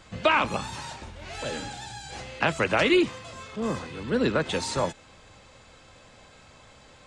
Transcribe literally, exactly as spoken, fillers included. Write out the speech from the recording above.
Baba! Wait a minute. Aphrodite? Oh, you really let yourself...